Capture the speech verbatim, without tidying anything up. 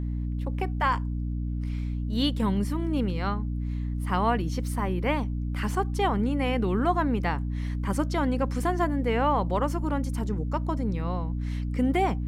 좋겠다. 이경숙님이요. 사월 이십사일에 다섯째 언니네 놀러 갑니다. 다섯째 언니가 부산 사는데요. 멀어서 그런지 자주 못 갔거든요. 근데